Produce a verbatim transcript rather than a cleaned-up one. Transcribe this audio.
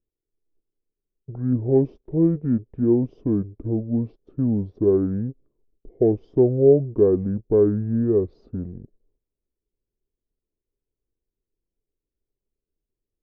গৃহস্থই তেতিয়াও চৈধ্যগোষ্ঠী উজাৰি ফচঙক গালি পাৰিয়েই আছিল।